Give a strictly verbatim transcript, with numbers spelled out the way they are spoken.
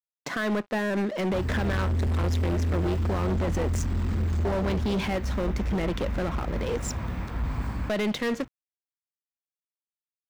time with them, and they come out to Palm Springs for week-long visits or when he heads home to Connecticut for the holidays. But in terms of